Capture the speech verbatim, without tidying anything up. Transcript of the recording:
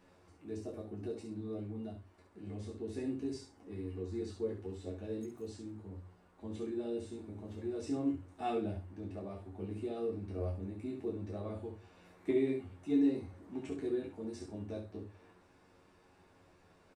de esta facultad, sin duda alguna, los docentes, eh, los diez cuerpos académicos, cinco consolidados, cinco en consolidación, habla de un trabajo colegiado, de un trabajo en equipo, de un trabajo que tiene mucho que ver con ese contacto